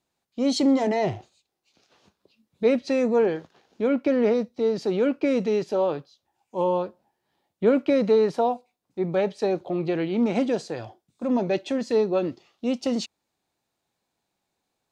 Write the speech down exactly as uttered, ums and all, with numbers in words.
이십 년에 매입 수익을 열 개를 대해서 열 개에 대해서 어 열 개에 대해서 이 매입 수익 공제를 이미 해줬어요. 그러면 매출 수익은 이천십